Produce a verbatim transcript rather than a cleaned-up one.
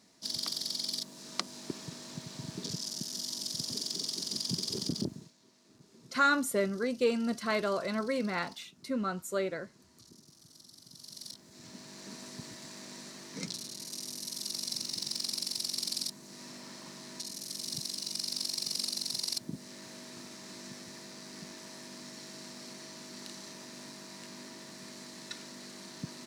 Thompson regained the title in a rematch two months later.